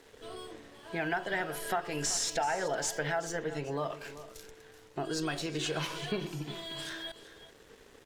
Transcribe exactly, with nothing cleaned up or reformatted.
You know, not that I have a fucking stylist, but how does everything look? Well, this is my T V show.